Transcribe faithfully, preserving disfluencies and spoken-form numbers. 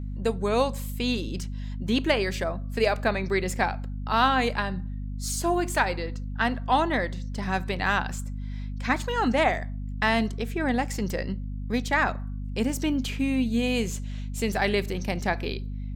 the World Feed, the player show for the upcoming Breeders' Cup. I am so excited and honoured to have been asked. Catch me on there, and if you're in Lexington, reach out. It has been two years since I lived in Kentucky.